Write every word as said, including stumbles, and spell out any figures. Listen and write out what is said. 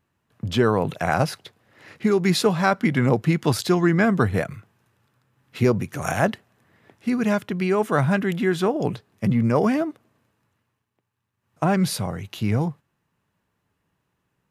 Gerald asked. "He will be so happy to know people still remember him." "He'll be glad? He would have to be over a hundred years old, and you know him?" "I'm sorry, Keo."